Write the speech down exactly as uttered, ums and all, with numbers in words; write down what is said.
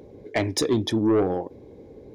enter into war.